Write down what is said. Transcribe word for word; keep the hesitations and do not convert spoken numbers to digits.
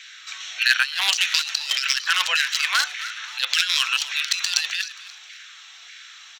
Le rayamos un poquito de parmesano por encima, le ponemos los puntitos de piel.